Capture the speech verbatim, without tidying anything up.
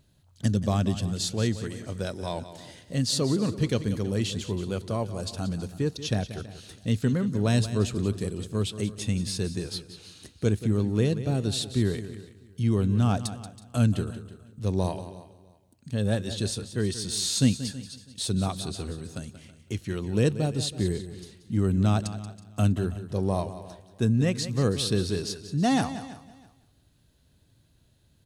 and the bondage and the slavery of that law. And so we're going to pick up in Galatians where we left off last time in the fifth chapter. And if you remember the last verse we looked at, it was verse eighteen said this, "But if you are led by the Spirit, you are not under the law." Okay, that is just a very succinct synopsis of everything. If you're led by the Spirit, you are not under the law. The next verse says this, "Now,